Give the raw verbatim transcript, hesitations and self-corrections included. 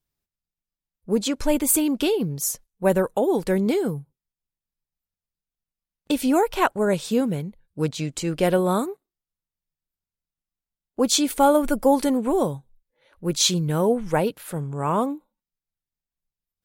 Would you play the same games, whether old or new? If your cat were a human, would you two get along? Would she follow the golden rule? Would she know right from wrong?